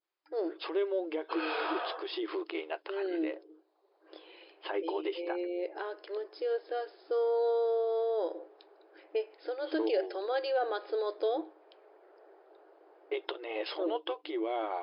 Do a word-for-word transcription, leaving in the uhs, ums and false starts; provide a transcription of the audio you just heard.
うん、それも逆に美しい風景になった感じで、うん、最高でした。えー、あ、気持ちよさそう。え、その時は泊まりは松本？えっとね、その時は、